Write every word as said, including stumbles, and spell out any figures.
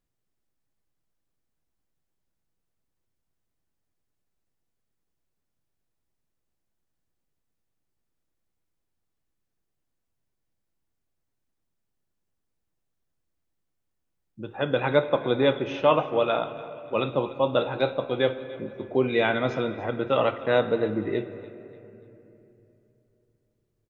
بتحب الحاجات التقليدية في الشرح ولا ولا انت بتفضل الحاجات التقليدية في في كل، يعني مثلا تحب تقرا كتاب بدل بي دي اف؟